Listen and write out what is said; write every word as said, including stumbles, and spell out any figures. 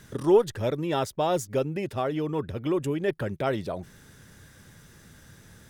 રોજ ઘરની આસપાસ ગંદી થાળીઓનો ઢગલો જોઈને કંટાળી જાઉં.